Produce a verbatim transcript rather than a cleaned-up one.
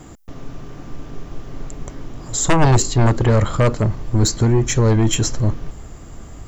особенности матриархата в истории человечества